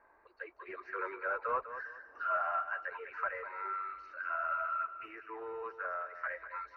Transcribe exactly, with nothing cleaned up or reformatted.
I podíem fer una mica de tot, a tenir diferents pisos, diferents